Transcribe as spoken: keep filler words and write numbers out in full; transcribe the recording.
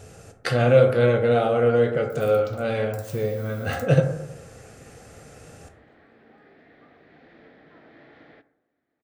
Claro, claro, claro, ahora lo he captado. Ah, sí, bueno.